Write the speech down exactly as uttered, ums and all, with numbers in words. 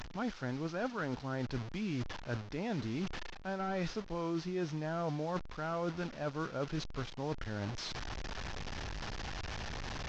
My friend was ever inclined to be a dandy, and I suppose he is now more proud than ever of his personal appearance.